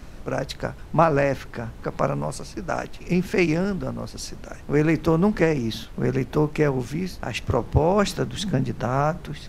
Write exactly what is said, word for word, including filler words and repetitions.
prática maléfica para a nossa cidade, enfeiando a nossa cidade. O eleitor não quer isso. O eleitor quer ouvir as propostas dos candidatos,